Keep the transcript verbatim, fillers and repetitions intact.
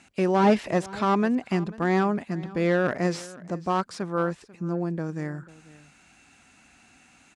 A life as common and brown and bare as the box of earth in the window there.